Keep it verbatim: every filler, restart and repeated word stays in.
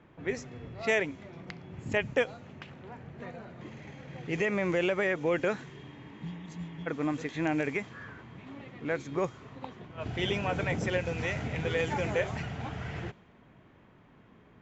With sharing set. ఇదే మేము వెళ్ళబోయే బోటు. పడుకున్నాం సిక్స్టీన్ హండ్రెడ్కి. Let's go. ఫీలింగ్ మాత్రం ఎక్సలెంట్ ఉంది ఇందులో వెళ్తుంటే.